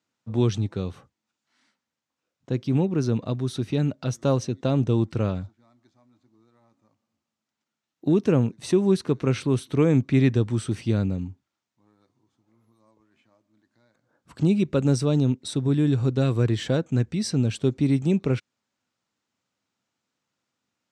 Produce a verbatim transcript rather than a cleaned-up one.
божников. Таким образом, Абу Суфьян остался там до утра. Утром все войско прошло строем перед Абу Суфьяном. В книге под названием «Субулюль Худа ва Ришад» написано, что перед ним прошло